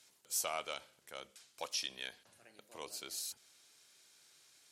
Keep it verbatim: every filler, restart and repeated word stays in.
sada kad počinje proces